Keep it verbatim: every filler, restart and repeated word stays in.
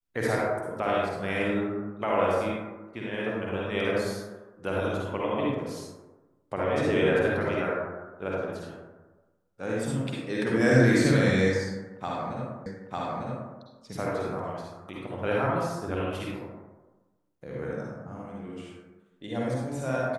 Exacto, total, él, la verdad sí tiene los mejores niveles de la selección Colombia y pues para mí sí debería ser calidad de la selección. Davinson, que- el capitán de selección es James, ¿no? James, ¿no? Si no Exacto, estoy mal. James. Y como sale James, sería un chico. Es verdad, James Lucho. Y James comienza